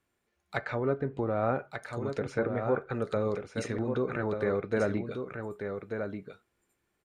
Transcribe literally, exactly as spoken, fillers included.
Acabó la temporada como tercer mejor anotador y segundo reboteador de la liga.